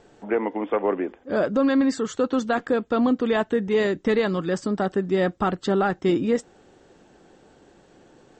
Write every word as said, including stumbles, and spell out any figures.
problemă cum s-a vorbit. Domnule ministru, și totuși dacă pământul e atât de, terenurile sunt atât de parcelate, este